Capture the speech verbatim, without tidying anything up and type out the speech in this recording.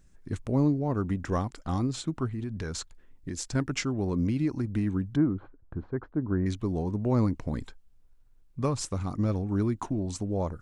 If boiling water be dropped on the superheated disc, its temperature will immediately be reduced to six degrees below the boiling point. Thus, the hot metal really cools the water.